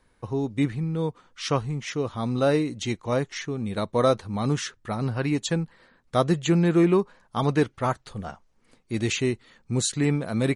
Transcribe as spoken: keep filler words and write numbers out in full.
সহ বিভিন্ন সহিংস হামলায় যে কয়েকশ নিরাপরাধ মানুষ প্রাণ হারিয়েছেন তাদের জন্য রইল আমাদের প্রার্থনা। এদেশে মুসলিম আমেরিকান